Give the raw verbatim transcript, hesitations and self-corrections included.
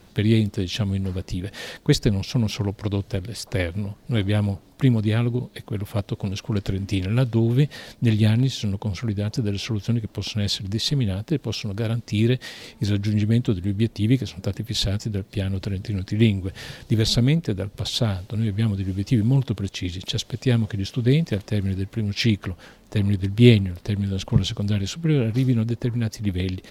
esperienze diciamo innovative. Queste non sono solo prodotte all'esterno, noi abbiamo il primo dialogo è quello fatto con le scuole trentine, laddove negli anni si sono consolidate delle soluzioni che possono essere disseminate e possono garantire il raggiungimento degli obiettivi che sono stati fissati dal piano trentino di lingue. Diversamente dal passato, noi abbiamo degli obiettivi molto precisi, ci aspettiamo che gli studenti al termine del primo ciclo, al termine del biennio, al termine della scuola secondaria superiore arrivino a determinati livelli.